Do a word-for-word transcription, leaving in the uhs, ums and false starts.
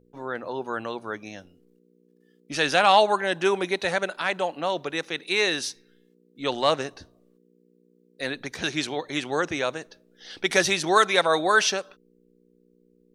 over and over and over again. You say, is that all we're going to do when we get to heaven? I don't know, but if it is, you'll love it. And it, because he's, he's worthy of it. Because he's worthy of our worship.